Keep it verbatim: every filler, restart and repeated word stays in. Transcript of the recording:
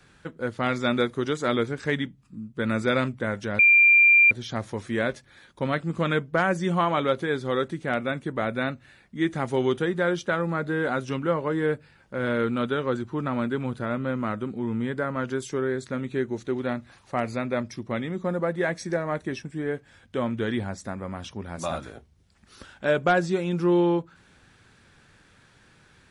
فرزندت کجاست البته خیلی به نظرم در جهت شفافیت کمک میکنه. بعضی ها هم البته اظهاراتی کردن که بعدن یه تفاوتایی درش در اومده، از جمله آقای نادر قاضی‌پور نماینده محترم مردم ارومیه در مجلس شورای اسلامی که گفته بودن فرزندم چوپانی میکنه، بعد یه عکسی در اومد که ایشون توی دامداری هستن و مشغول هستن. بله. بعضیا این رو